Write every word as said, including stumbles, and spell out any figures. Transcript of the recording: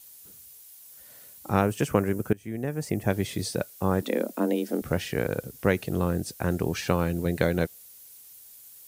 I was just wondering, because you never seem to have issues that I do, uneven pressure, breaking lines and or shine when going over.